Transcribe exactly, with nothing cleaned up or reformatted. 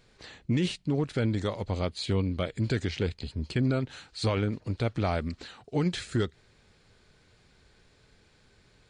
Nicht notwendige Operationen bei intergeschlechtlichen Kindern sollen unterbleiben. Und für